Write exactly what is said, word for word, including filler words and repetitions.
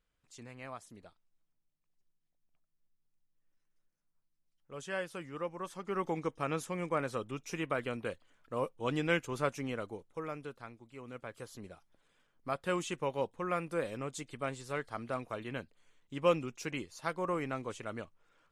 진행해 왔습니다. 러시아에서 유럽으로 석유를 공급하는 송유관에서 누출이 발견돼 원인을 조사 중이라고 폴란드 당국이 오늘 밝혔습니다. 마테우시 버거 폴란드 에너지 기반 시설 담당 관리는 이번 누출이 사고로 인한 것이라며